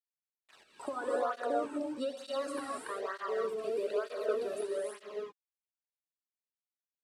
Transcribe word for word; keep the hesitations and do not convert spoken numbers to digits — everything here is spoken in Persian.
کوالالامپور یکی از قلعه‌های فدرال اروپا است.